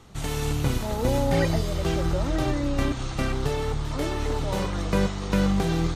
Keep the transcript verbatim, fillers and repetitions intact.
Oh, ayan na siya guys. Ano siya guys?